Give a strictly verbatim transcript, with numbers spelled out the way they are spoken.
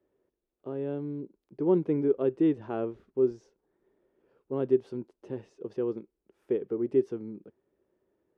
I um the one thing that I did have was when I did some tests. Obviously, I wasn't fit, but we did some